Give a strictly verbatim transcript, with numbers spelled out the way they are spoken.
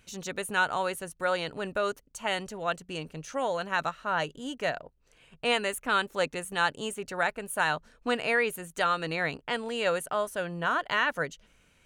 relationship is not always as brilliant when both tend to want to be in control and have a high ego. And this conflict is not easy to reconcile when Aries is domineering and Leo is also not average.